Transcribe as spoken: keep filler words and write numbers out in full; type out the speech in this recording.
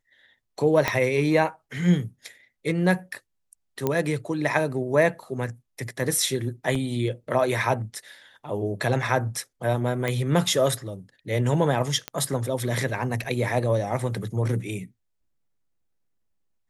القوة الحقيقية إنك تواجه كل حاجة جواك وما تكترثش أي رأي حد أو كلام حد، ما, ما ما يهمكش أصلا، لأن هما ما يعرفوش أصلا في الأول وفي الآخر عنك أي حاجة، ولا يعرفوا أنت بتمر بإيه.